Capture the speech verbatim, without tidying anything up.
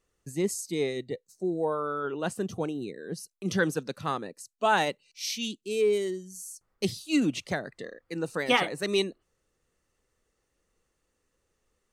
existed for less than twenty years in terms of the comics, but she is a huge character in the franchise. Yeah. I mean,